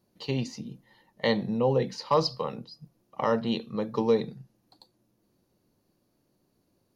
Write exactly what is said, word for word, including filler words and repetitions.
Casey, and Nolik's husband, Ardie McGlynn.